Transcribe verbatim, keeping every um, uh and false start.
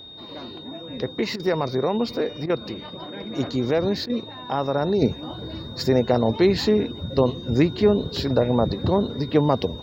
Επίσης διαμαρτυρόμαστε διότι η κυβέρνηση αδρανεί στην ικανοποίηση των δίκαιων συνταγματικών δικαιωμάτων.